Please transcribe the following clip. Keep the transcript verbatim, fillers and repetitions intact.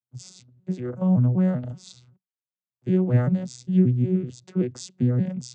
This is your own awareness. The awareness you use to experience